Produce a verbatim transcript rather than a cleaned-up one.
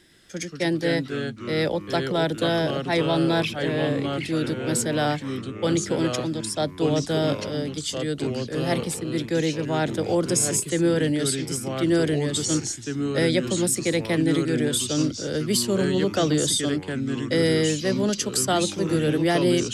Çocukken de e, otlaklarda hayvanlar e, gidiyorduk mesela. on iki on üç on dört saat doğada e, geçiriyorduk. E, herkesin bir görevi vardı. Orada sistemi öğreniyorsun, disiplini öğreniyorsun. E, yapılması gerekenleri görüyorsun. E, bir sorumluluk alıyorsun. E, ve bunu çok sağlıklı görüyorum. Yani